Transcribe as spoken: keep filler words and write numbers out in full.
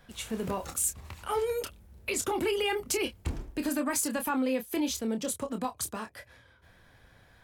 Reach for the box. And it's completely empty, because the rest of the family have finished them and just put the box back.